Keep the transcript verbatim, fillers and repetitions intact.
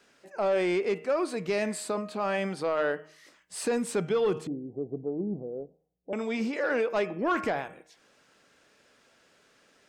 Uh, it goes against sometimes our sensibilities as a believer when we hear it like, work at it.